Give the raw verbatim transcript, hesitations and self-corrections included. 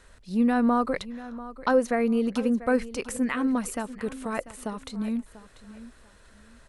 You know, Margaret, you know, Margaret I was very nearly giving both Dixon and myself a good fright this afternoon.